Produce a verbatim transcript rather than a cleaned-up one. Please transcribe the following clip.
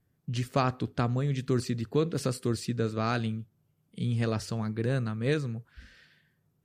de fato, tamanho de torcida e quanto essas torcidas valem em relação à grana mesmo,